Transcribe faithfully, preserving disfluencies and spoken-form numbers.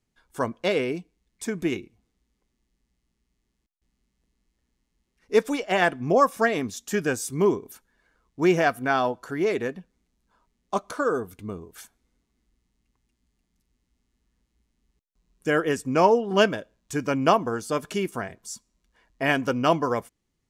from A to B. If we add more frames to this move, we have now created a curved move. There is no limit to the numbers of keyframes, and the number of